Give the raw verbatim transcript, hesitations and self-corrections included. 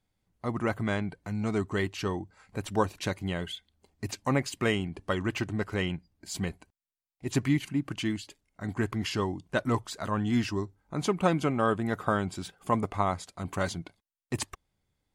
I would recommend another great show that's worth checking out. It's Unexplained by Richard MacLean Smith. It's a beautifully produced and gripping show that looks at unusual and sometimes unnerving occurrences from the past and present. It's